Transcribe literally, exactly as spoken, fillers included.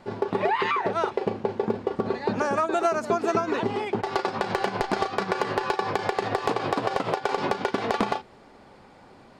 ఎలా ఉందా రెస్పాన్స్ ఎలా ఉంది?